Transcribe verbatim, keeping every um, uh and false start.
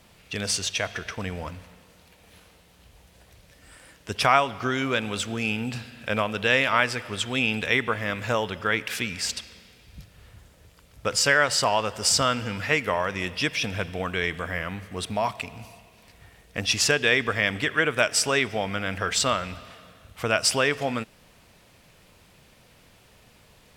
Genesis chapter twenty-one. The child grew and was weaned, and on the day Isaac was weaned, Abraham held a great feast. But Sarah saw that the son whom Hagar, the Egyptian, had borne to Abraham was mocking. And she said to Abraham, "Get rid of that slave woman and her son, for that slave woman